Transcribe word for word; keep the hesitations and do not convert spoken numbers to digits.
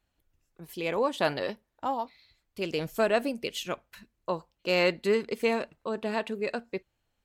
flera år sedan nu. Ja. Till din förra vintage shop. Och, eh, du, för jag, och det här tog jag upp i